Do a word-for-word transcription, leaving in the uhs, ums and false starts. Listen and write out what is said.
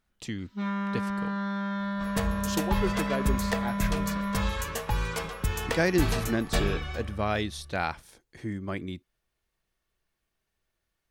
too difficult. So what does the guidance actually say? The guidance is meant to advise staff who might need